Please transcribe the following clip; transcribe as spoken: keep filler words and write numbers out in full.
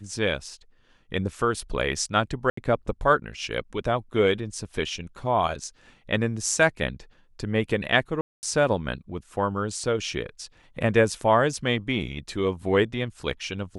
exist. In the first place, not to break up the partnership without good and sufficient cause, and in the second, to make an equitable settlement with former associates, and as far as may be, to avoid the infliction of